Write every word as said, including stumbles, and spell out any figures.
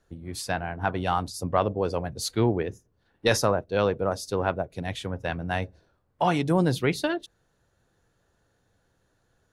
youth centre and have a yarn to some brother boys I went to school with. Yes, I left early, but I still have that connection with them. And they, oh, you're doing this research?